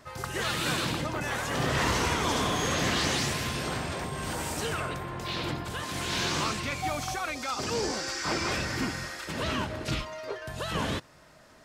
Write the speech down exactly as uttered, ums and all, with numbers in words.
Here I go! Coming at you! On get your shot and gun!